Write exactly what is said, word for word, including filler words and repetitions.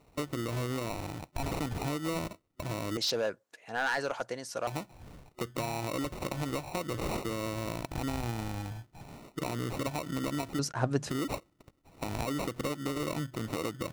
اللي هي احسن حاجة للشباب. يعني انا عايز اروحها تاني الصراحة. كنت هقولك صراحة نروحها بس انا يعني صراحة من لما فلوس حبة فلوس عايز اتفرج ده كنت اتفرج ده